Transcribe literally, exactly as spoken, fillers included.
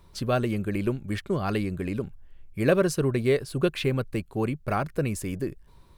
சிவாலயங்களிலும் விஷ்ணு ஆலயங்களிலும் இளவரசருடைய சுகக்ஷேமத்தைக் கோரிப் பிரார்த்தனை செய்து.